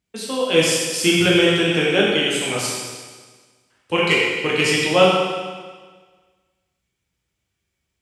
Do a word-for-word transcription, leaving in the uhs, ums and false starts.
Eso es simplemente entender que ellos son así. ¿Por qué? Porque si tú vas